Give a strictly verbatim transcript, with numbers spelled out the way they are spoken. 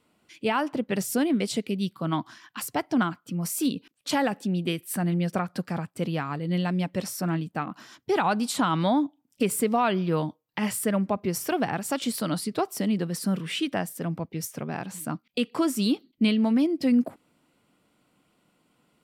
E altre persone invece che dicono: aspetta un attimo, sì, c'è la timidezza nel mio tratto caratteriale, nella mia personalità, però diciamo che se voglio essere un po' più estroversa ci sono situazioni dove sono riuscita a essere un po' più estroversa. E così nel momento in cui